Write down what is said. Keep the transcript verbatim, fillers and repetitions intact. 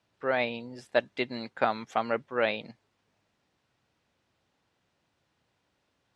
brains that didn't come from her brain.